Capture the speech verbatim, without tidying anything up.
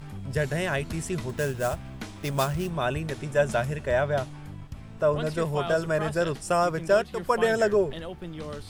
जॾहिं I T C hotel जा तिमाही माली नतीजा ज़ाहिर कया विया, त उन जो होटल मैनेजर उत्साह विचां टुप ॾियण लॻो।